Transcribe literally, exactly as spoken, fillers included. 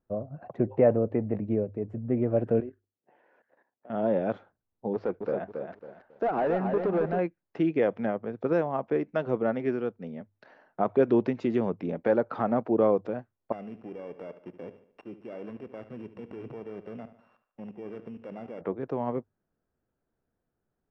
तो छुट्टियां दो तीन दिन की होती है, जिंदगी भर थोड़ी। हाँ यार, हो हो सकता है। सकता है। तो तो आइलैंड पे तो आइलैंड पे तो रहना ठीक है अपने आप में, पता है वहां पे इतना घबराने की जरूरत नहीं है। आपके दो तीन चीजें होती हैं, पहला खाना पूरा होता है, पानी पूरा होता है आपके पास, क्योंकि आइलैंड के पास में जितने पेड़ पौधे होते हैं ना, उनको अगर तुम तना काटोगे तो वहां पे